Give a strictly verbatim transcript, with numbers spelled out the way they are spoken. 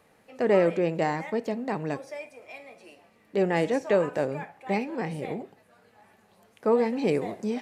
Tôi đều truyền đạt với chấn động lực. Điều này rất trừu tượng, ráng mà hiểu. Cố gắng hiểu nhé.